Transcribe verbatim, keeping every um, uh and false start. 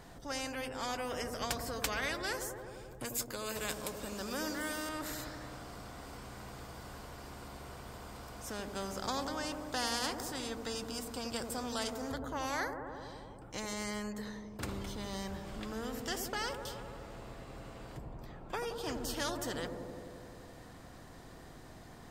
Play Android Auto is also wireless. Let's go ahead and open the moonroof. So it goes all the way back so your babies can get some light in the car. And you can move this back. Or you can tilt it